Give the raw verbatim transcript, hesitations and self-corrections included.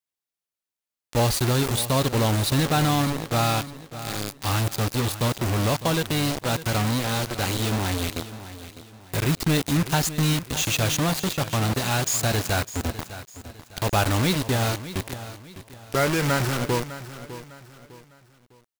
با صدای استاد غلامحسین بنان و آهنگسازی استاد روح الله خالقی و ترانه‌ای از رهی معیری. ریتم این تصنیف شیش هشتم است و خواننده از سر زد. تا برنامه دیگر. بله من هم با